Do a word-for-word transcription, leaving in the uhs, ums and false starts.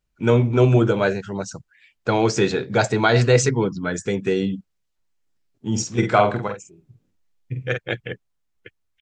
Não, não muda mais a informação. Então, ou seja, gastei mais de dez segundos, mas tentei explicar o que pode ser.